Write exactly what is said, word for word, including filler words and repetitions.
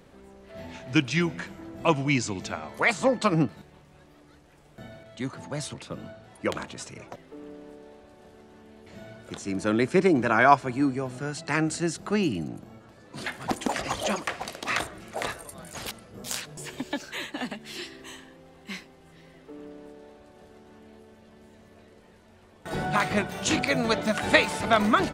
The Duke of Weaseltown. Weselton! Duke of Weselton, Your Majesty. It seems only fitting that I offer you your first dance as queen. Jump. Like a chicken with the face of a monkey.